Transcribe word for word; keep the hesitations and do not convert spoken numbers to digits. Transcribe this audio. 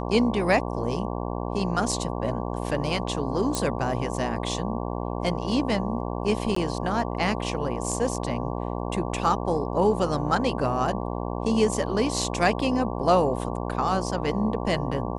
Indirectly, he must have been a financial loser by his action, and even if he is not actually assisting to topple over the money god, he is at least striking a blow for the cause of independence.